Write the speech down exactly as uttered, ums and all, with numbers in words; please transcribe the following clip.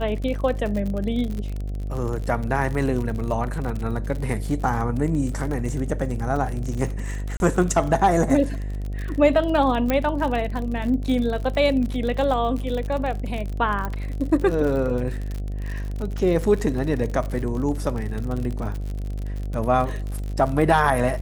อะไรที่โคตรจะเมมโมรี่เออจำได้ไม่ลืมเลยมันร้อนขนาดนั้นแล้วก็แหกขี้ตามันไม่มีครั้งไหนในชีวิตจะเป็นอย่างนั้นแล้วล่ะจริงๆไม่ต้องจำได้เลยไม่ต้องนอนไม่ต้องทำอะไรทั้งนั้นกินแล้วก็เต้นกินแล้วก็ร้องกินแล้วก็แบบแหกปากเออโอเคพูดถึงแล้วเนี่ยเดี๋ยวกลับไปดูรูปสมัยนั้นบ้างดีกว่าแบบว่าจำไม่ได้แล้ว